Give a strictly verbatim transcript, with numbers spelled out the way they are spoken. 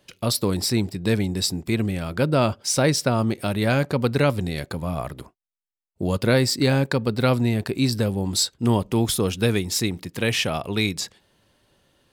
astoņsimt deviņdesmit pirmajā gadā saistāmi ar Jēkaba Dravnieka vārdu. Otrais Jēkaba Dravnieka izdevums no tūkstoš deviņsimt trešā līdz